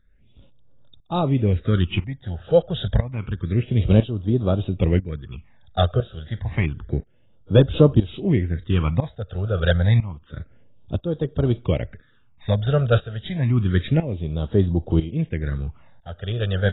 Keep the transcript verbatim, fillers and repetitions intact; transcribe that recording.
A video story će biti u fokusu prodaje preko društvenih mreža u dvije tisuće dvadeset prve. godini, a koje su po Facebooku. Webshop još uvijek zahtijeva dosta truda, vremena i novca, a to je tek prvi korak. S obzirom da se većina ljudi već nalazi na Facebooku i Instagramu, a kreiranje web